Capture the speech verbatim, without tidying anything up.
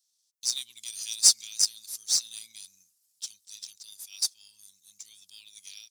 was able to get ahead of some guys there in the first inning, and jumped, they jumped on the fastball and, and drove the ball to the gap.